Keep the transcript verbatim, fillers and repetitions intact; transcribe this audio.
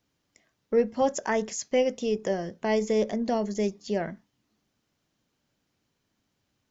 Reports are expected by the end of the year.